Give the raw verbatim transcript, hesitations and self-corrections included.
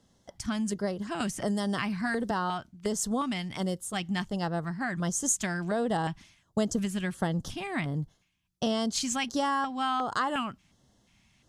tons of great hosts. And then I heard about this woman, and it's like nothing I've ever heard. My sister, Rhoda, went to visit her friend Karen, and she's like, yeah, well, I don't,